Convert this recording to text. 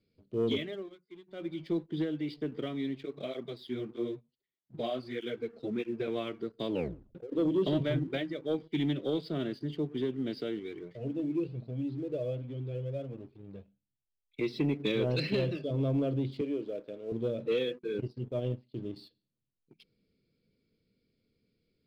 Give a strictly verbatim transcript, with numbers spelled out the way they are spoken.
Doğru. Genel olarak film tabii ki çok güzeldi. İşte dram yönü çok ağır basıyordu. Bazı yerlerde komedi de vardı falan. Orada biliyorsun Ama ben bence o filmin o sahnesinde çok güzel bir mesaj veriyor. orada biliyorsun komünizme de ağır göndermeler var o filmde. Kesinlikle evet. Yani siyasi anlamlarda içeriyor zaten. Orada Evet, evet. kesinlikle aynı fikirdeyiz.